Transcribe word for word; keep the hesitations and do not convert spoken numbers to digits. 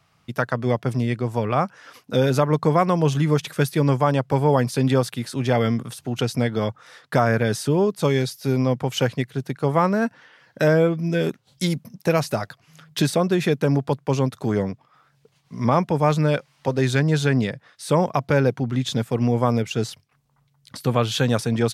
i taka była pewnie jego wola, zablokowano możliwość kwestionowania powołań sędziowskich z udziałem współczesnego K R S-u, co jest no, powszechnie krytykowane. I teraz tak, czy sądy się temu podporządkują? Mam poważne podejrzenie, że nie. Są apele publiczne formułowane przez stowarzyszenia sędziowskie